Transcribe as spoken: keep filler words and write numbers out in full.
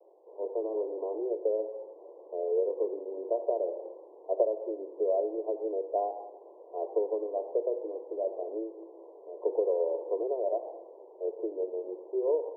幼子にまみえて、えー、喜びに満たされ、新しい道を歩み始めた東方の学者たちの姿に心を染めながら、えー、信念の道を